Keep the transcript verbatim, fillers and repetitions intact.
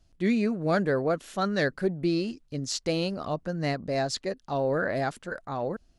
Do you wonder what fun there could be in staying up in that basket hour after hour?